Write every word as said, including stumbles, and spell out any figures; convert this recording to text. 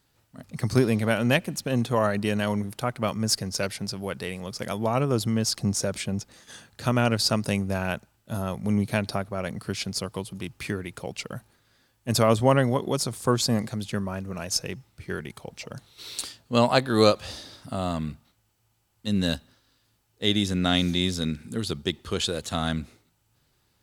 Right. Completely incompatible. And that gets into our idea now when we've talked about misconceptions of what dating looks like. A lot of those misconceptions come out of something that, uh, when we kind of talk about it in Christian circles, would be purity culture. And so I was wondering, what, what's the first thing that comes to your mind when I say purity culture? Well, I grew up um, in the eighties and nineties, and there was a big push at that time